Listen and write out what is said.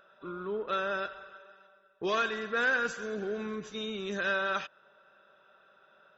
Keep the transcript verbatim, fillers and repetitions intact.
لؤلؤا ولباسهم فيها